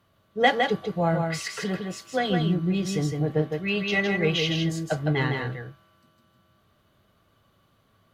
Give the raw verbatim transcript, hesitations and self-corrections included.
Leptoquarks could explain the reason for the three generations of matter.